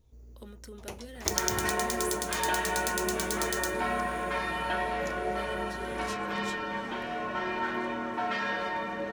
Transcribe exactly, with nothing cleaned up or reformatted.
Omutumba gw'erangi ya kinyaatsi.